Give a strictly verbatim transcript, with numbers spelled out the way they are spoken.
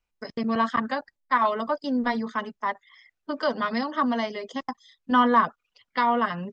แบบเซมูราคันก็เกาแล้วก็กินใบยูคาลิปตัสคือเกิดมาไม่ต้องทำอะไรเลยแค่นอนหลับเกาหลัง